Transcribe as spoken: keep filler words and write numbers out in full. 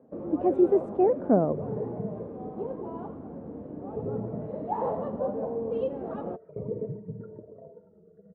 Because he's a scarecrow.